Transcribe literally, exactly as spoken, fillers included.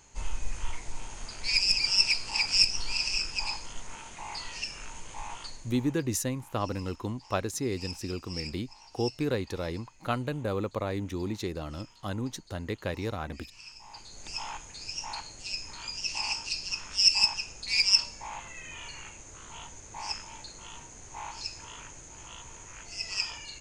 വിവിധ ഡിസൈൻ സ്ഥാപനങ്ങൾക്കും പരസ്യ ഏജൻസികൾക്കും വേണ്ടി കോപ്പിറൈറ്ററായും കണ്ടന്റ് ഡെവലപ്പറായും ജോലി ചെയ്താണ് അനൂജ് തന്റെ കരിയർ ആരംഭിച്ചത്.